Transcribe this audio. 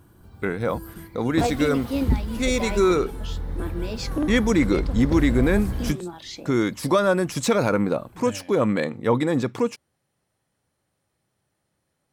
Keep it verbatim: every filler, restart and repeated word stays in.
해요. 그러니까 우리 지금 K리그 일 부 리그, 이 부 리그는 주, 그 주관하는 주체가 다릅니다. 프로축구 연맹, 여기는 이제 프로축구